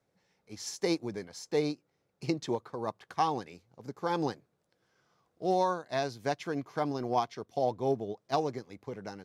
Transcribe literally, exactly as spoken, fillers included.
a state within a state into a corrupt colony of the Kremlin. Or, as veteran Kremlin watcher Paul Goebel elegantly put it on